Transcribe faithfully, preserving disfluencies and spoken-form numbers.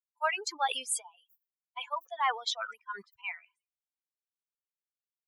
According to what you say, I hope that I will shortly come to Paris.